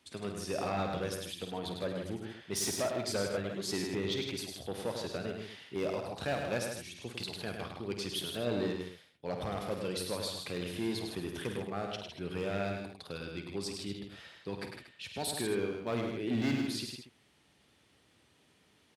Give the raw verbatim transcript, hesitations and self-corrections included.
Justement, on disait, ah, Brest, justement, ils n'ont pas le niveau. Mais c'est pas eux qui n'avaient pas le niveau, c'est le P S G qui sont trop forts cette année. Et au contraire, Brest, je trouve qu'ils ont fait un parcours exceptionnel. Et pour la première fois de leur histoire, ils sont qualifiés. Ils ont fait des très bons matchs contre le Real, contre des grosses équipes. Donc, je pense que, moi, Lille aussi.